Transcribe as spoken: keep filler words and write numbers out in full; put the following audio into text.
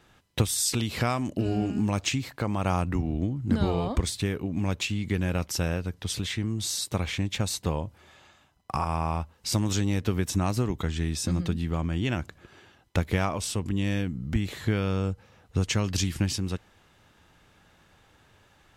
To slýchám u mm. mladších kamarádů, nebo no. prostě u mladší generace, tak to slyším strašně často. A samozřejmě je to věc názoru, každý se mm. na to díváme jinak. Tak já osobně bych uh, začal dřív, než jsem začal.